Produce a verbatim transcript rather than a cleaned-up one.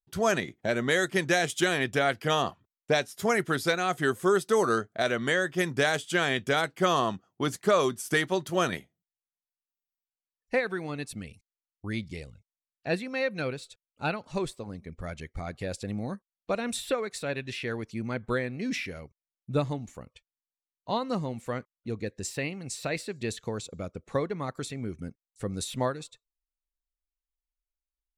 twenty at American Giant dot com. That's twenty percent off your first order at American Giant dot com with code staple twenty. Hey everyone, it's me, Reed Galen. As you may have noticed, I don't host the Lincoln Project podcast anymore, but I'm so excited to share with you my brand new show, The Homefront. On The Homefront, you'll get the same incisive discourse about the pro-democracy movement from the smartest,